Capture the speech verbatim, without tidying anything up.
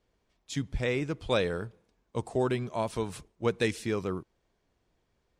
to pay the player according off of what they feel their